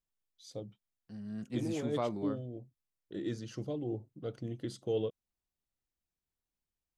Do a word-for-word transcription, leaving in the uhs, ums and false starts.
sabe? Hum, E não existe um é valor. tipo, e- existe um valor na clínica escola.